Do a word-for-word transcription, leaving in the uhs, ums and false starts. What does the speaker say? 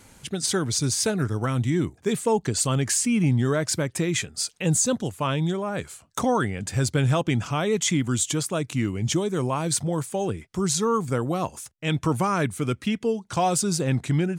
Management services centered around you. They focus on exceeding your expectations and simplifying your life. Corient has been helping high achievers just like you enjoy their lives more fully, preserve their wealth, and provide for the people, causes, and communities